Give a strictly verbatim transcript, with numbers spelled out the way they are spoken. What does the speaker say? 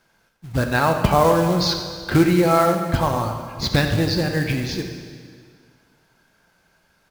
The now powerless Khudayar Khan spent his energies in